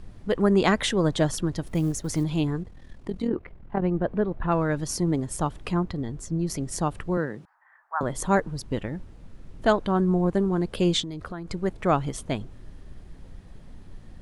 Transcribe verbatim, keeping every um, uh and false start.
But when the actual adjustment of things was in hand, the Duke, having but little power of assuming a soft countenance and using soft words, while his heart was bitter, felt on more than one occasion inclined to withdraw his thanks.